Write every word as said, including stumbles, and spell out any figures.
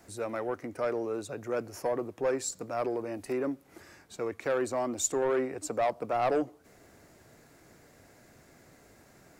So my working title is I Dread the Thought of the Place, The Battle of Antietam. So it carries on the story. It's about the battle.